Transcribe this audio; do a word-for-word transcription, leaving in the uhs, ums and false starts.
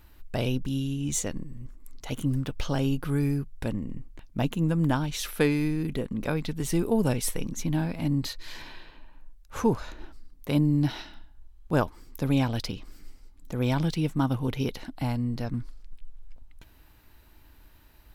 babies and taking them to playgroup and making them nice food and going to the zoo, all those things, you know. And whew, then, well, the reality, the reality of motherhood hit. And um,